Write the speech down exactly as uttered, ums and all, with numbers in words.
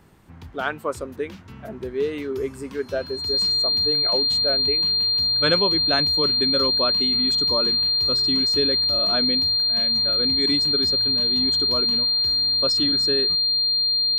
plan for something, and the way you execute that is just something outstanding. Whenever we planned for dinner or party, we used to call him. First he will say like, uh, I'm in, and uh, when we reach in the reception, uh, we used to call him, you know. First he will say,